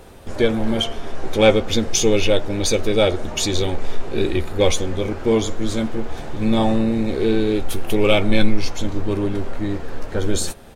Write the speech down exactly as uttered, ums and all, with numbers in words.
termo, mas que leva, por exemplo, pessoas já com uma certa idade que precisam e que gostam de repouso, por exemplo, não tolerar menos, por exemplo, o barulho que, que às vezes se